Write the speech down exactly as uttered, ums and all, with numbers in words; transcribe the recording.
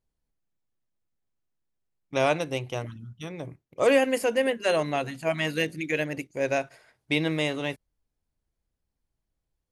Ve ben de denk gelmedim. Kendim. Öyle yani mesela demediler onlar da. Hiç "Ha, mezuniyetini göremedik veya birinin mezuniyeti